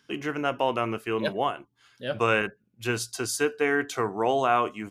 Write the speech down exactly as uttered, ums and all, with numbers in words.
driven that ball down the field yep. and won. Yep. But just to sit there, to roll out, you've